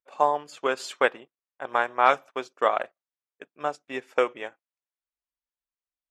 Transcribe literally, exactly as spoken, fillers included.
palms were sweaty, and my mouth was dry. It must be a phobia.